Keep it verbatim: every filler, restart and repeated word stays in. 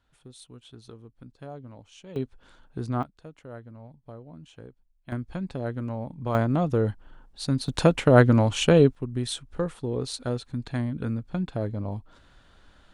surface, which is of a pentagonal shape, is not tetragonal by one shape and pentagonal by another, since a tetragonal shape would be superfluous as contained in the pentagonal.